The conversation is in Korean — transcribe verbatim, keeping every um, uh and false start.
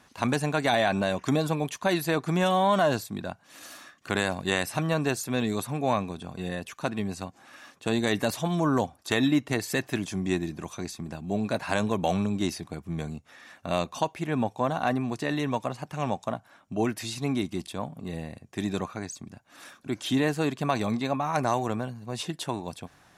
담배 생각이 아예 안 나요. 금연 성공 축하해 주세요. 금연 하셨습니다. 그래요. 예, 삼 년 됐으면 이거 성공한 거죠. 예, 축하드리면서 저희가 일단 선물로 젤리테 세트를 준비해 드리도록 하겠습니다. 뭔가 다른 걸 먹는 게 있을 거예요, 분명히. 어, 커피를 먹거나 아니면 뭐 젤리를 먹거나 사탕을 먹거나 뭘 드시는 게 있겠죠. 예, 드리도록 하겠습니다. 그리고 길에서 이렇게 막 연기가 막 나오고 그러면 그건 싫죠, 그거죠.